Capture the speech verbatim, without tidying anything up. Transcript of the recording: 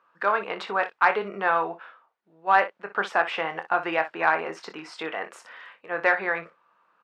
going into it, I didn't know what the perception of the F B I is to these students. You know, they're hearing